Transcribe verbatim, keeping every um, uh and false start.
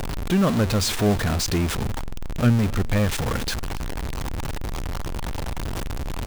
Do not let us forecast evil, only prepare for it.